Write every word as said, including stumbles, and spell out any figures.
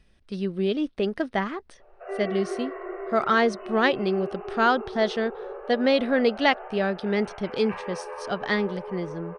"Do you really think of that?" said Lucy, her eyes brightening with a proud pleasure that made her neglect the argumentative interests of Anglicanism.